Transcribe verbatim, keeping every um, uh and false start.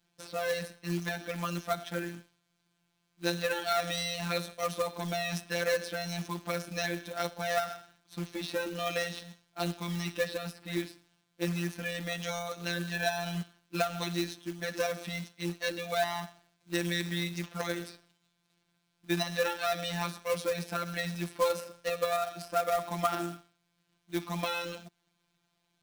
industrialized in vehicle manufacturing. The Nigerian Army has also commenced direct training for personnel to acquire sufficient knowledge and communication skills in the three major Nigerian languages to better fit in anywhere they may be deployed. The Nigerian Army has also established the first ever cyber command. The command